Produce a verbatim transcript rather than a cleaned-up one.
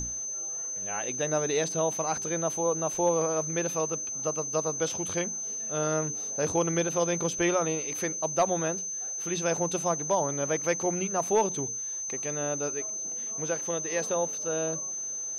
Ja, ik denk dat we de eerste helft van achterin naar voren, naar voren op het middenveld, dat dat, dat dat best goed ging. Uh, dat je gewoon het middenveld in kon spelen. Alleen ik vind op dat moment verliezen wij gewoon te vaak de bal. En uh, wij, wij komen niet naar voren toe. Kijk, en, uh, dat, ik, ik moet zeggen, ik vond dat de eerste helft uh,